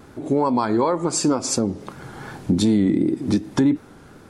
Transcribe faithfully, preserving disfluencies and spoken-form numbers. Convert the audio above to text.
Com a maior vacinação de, de tríplice